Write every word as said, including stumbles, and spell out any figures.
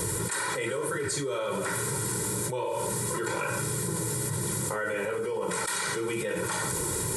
Hey, don't forget to, um, well, you're fine. All right, man. Have a good one. Good weekend.